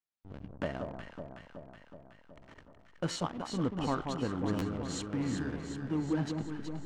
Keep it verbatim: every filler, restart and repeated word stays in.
Bell. Aside from the parts that are really spared, the rest of it